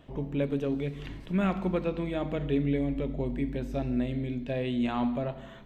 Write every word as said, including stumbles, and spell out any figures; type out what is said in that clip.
To play पे जाओगे तो मैं आपको बता दूं यहाँ पर ड्रीम इलेवन पर कोई भी पैसा नहीं मिलता है। यहाँ पर